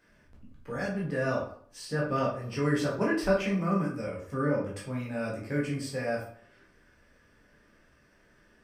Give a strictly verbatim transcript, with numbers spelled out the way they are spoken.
Brad Goodell, step up, enjoy yourself. What a touching moment, though, for real, between uh, the coaching staff